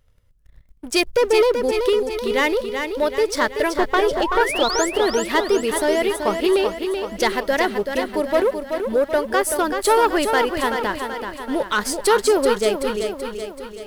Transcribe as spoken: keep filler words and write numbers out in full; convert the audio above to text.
ଯେତେବେଳେ ବୁକିଂ କିରାଣୀ ମୋତେ ଛାତ୍ରଙ୍କ ପାଇଁ ଏକ ସ୍ୱତନ୍ତ୍ର ରିହାତି ବିଷୟରେ କହିଲେ, ଯାହାଦ୍ୱାରା ବୁକିଂ ପୂର୍ବରୁ ମୋ ଟଙ୍କା ସଞ୍ଚୟ ହୋଇପାରିଥାନ୍ତା, ମୁଁ ଆଶ୍ଚର୍ଯ୍ୟ ହୋଇଯାଇଥିଲି।